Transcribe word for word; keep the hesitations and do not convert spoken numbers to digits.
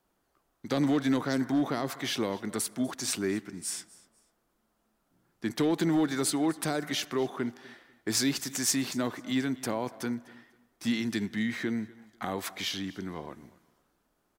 Und dann wurde noch ein Buch aufgeschlagen, das Buch des Lebens. Den Toten wurde das Urteil gesprochen, es richtete sich nach ihren Taten, die in den Büchern aufgeschrieben waren.